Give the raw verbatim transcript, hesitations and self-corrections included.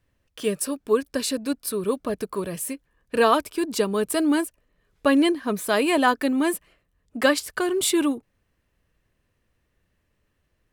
کینژو پرتشدد ژورو پتہٕ کوٚر اسہ راتھ کیُتھ جمٲژن منٛز پننین ہمسایہ علاقن منٛز گشت کرن شروع۔